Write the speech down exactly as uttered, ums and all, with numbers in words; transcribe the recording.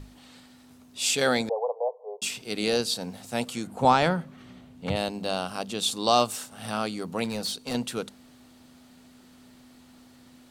sharing that. What a message it is. And thank you, choir. And uh, I just love how you're bringing us into it.